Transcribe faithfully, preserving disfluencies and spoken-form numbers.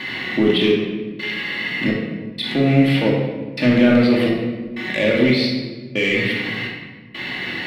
Would you spoon for ten gallons of every day?